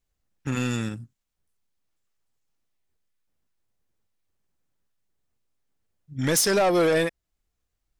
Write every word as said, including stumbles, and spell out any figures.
Hmm. Mesela böyle